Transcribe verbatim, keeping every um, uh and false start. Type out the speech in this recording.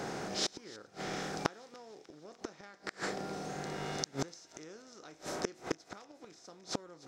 here. I don't know what the heck this is. I, it, it's probably some sort of